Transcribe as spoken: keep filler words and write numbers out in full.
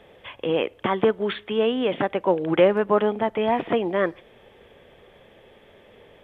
e, talde guztiei esateko gure borondatea zein dan.